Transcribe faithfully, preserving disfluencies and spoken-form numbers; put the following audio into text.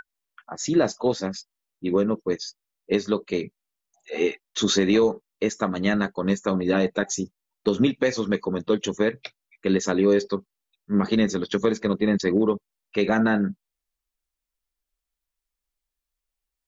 así las cosas, y bueno, pues es lo que eh, sucedió esta mañana con esta unidad de taxi. Dos mil pesos me comentó el chofer que le salió esto. Imagínense, los choferes que no tienen seguro, que ganan